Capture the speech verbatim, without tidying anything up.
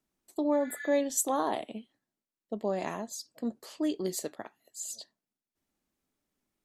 "What's the world's greatest lie?" the boy asked, completely surprised.